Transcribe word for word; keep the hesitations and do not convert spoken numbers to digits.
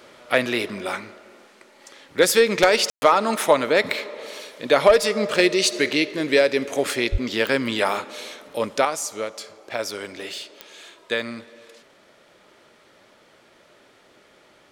ein Leben lang. Und deswegen gleich die Warnung vorneweg. In der heutigen Predigt begegnen wir dem Propheten Jeremia. Und das wird persönlich. Denn